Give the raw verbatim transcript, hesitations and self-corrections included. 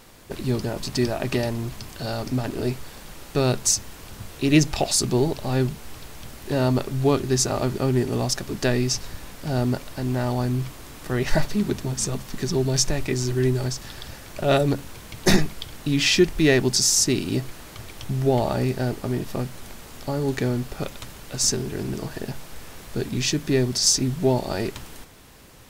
you're going to have to do that again uh, manually. But it is possible. I um, worked this out only in the last couple of days, um, and now I'm very happy with myself because all my staircases are really nice. Um, you should be able to see why. Um, I mean, if I, I will go and put a cylinder in the middle here, but you should be able to see why